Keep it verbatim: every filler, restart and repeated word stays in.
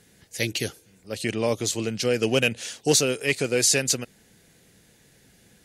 Thank you. Lucky Larkers will enjoy the win and also echo those sentiments.